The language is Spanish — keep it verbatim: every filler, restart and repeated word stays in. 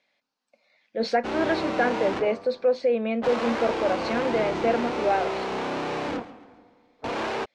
Los actos resultantes de estos procedimientos de incorporación deben ser motivados.